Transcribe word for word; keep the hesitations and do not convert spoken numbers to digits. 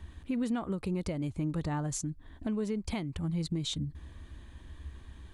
He was not looking at anything but Alison, and was intent on his mission.